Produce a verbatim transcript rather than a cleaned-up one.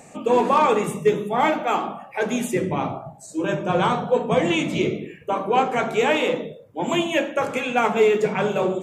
तौबा और इस्तिग़फ़ार का हदीस पाक। सूरह तलाक को पढ़ लीजिए। तक़वा का क्या है? वमन यत्तक़िल्लाह यजअल लहू